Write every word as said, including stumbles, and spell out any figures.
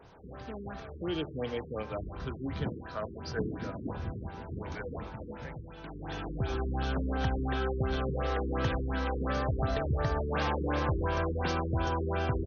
We just want to make those out because we can compensate them with it.